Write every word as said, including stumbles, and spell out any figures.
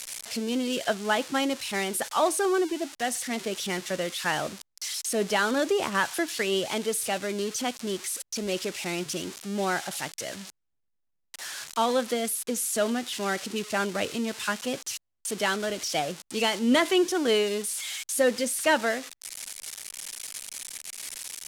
community of like-minded parents that also want to be the best parent they can for their child. So download the app for free and discover new techniques to make your parenting more effective. All of this is so much more can be found right in your pocket. So download it today. You got nothing to lose. So discover